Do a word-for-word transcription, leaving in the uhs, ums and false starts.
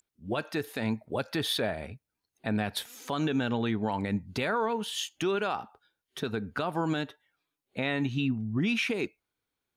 what to think, what to say, and that's fundamentally wrong. And Darrow stood up to the government, and he reshaped